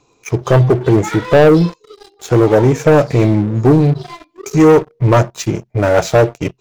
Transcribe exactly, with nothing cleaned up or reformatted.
Su campus principal se localiza en Bunkyo-machi, Nagasaki.